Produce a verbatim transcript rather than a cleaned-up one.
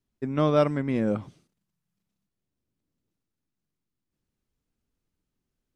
no darme miedo.